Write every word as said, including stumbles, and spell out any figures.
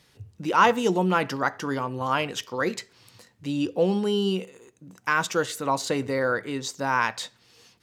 The Ivy alumni directory online is great. The only asterisk that I'll say there is that